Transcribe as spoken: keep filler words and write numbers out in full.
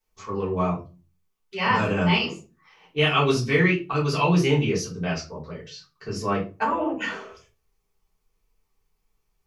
for a little while. Yeah, But, um, nice. yeah, I was very I was always envious of the basketball players 'cause, like Oh, no.